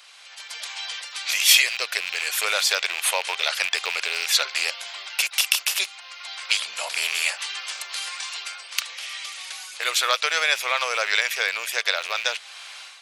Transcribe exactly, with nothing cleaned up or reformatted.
Diciendo que en Venezuela se ha triunfado porque la gente come tres veces al día. ¿Qué, qué, qué, qué, qué ignominia? El Observatorio Venezolano de la Violencia denuncia que las bandas